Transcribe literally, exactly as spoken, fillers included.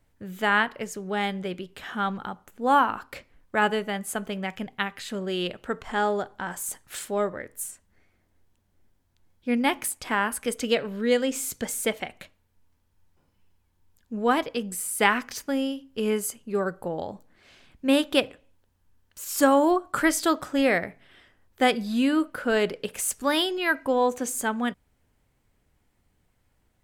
that is when they become a block rather than something that can actually propel us forwards. Your next task is to get really specific. What exactly is your goal? Make it so crystal clear that you could explain your goal to someone